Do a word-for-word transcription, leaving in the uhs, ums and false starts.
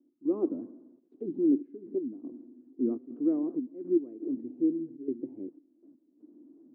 Rather, speaking the truth in love, we are to grow up in every way into Him who is the head,